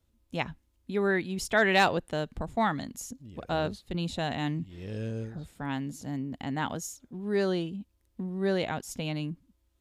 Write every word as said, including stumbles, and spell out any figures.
yeah, you were you started out with the performance yes. of Venetia and yes. her friends, and and that was really really outstanding